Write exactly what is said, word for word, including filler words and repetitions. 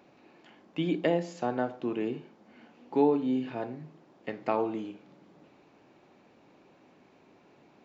T S Sinnathuray Goh Yihan and Tao Li